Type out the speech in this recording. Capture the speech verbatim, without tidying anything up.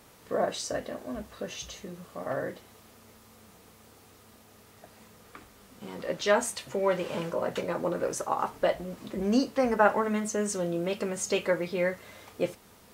brush, so I don't want to push too hard. And adjust for the angle. I think I got one of those off. But the neat thing about ornaments is when you make a mistake over here, if